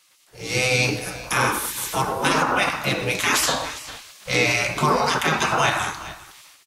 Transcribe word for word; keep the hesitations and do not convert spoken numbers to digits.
eh, a formarme en mi casa eh, con una capa nueva.